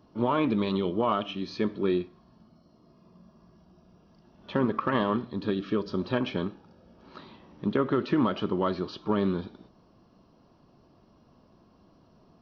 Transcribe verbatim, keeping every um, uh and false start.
wind the manual watch, you simply turn the crown until you feel some tension, and don't go too much, otherwise you'll sprain the